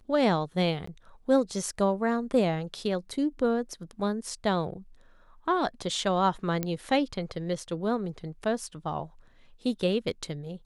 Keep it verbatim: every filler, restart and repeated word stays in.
Well, then, we'll just go around there and kill two birds with one stone. I ought to show off my new phaeton to Mister Wilmington first of all. He gave it to me.